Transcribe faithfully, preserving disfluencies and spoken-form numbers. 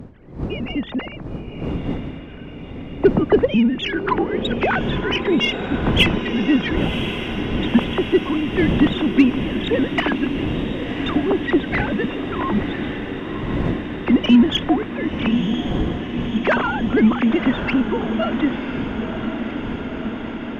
Immature cores of God's frustration, children of Israel, specifically their disobedience and apathy towards his covenant promises. In Amos four thirteen, God reminded his people about his